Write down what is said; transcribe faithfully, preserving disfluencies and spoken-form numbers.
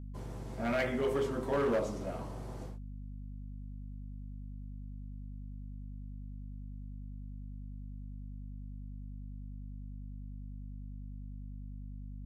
And I can go for some recorder lessons now.